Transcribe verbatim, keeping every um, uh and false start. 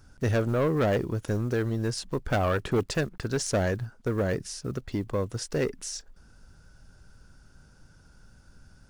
They have no right within their municipal power to attempt to decide the rights of the people of the states.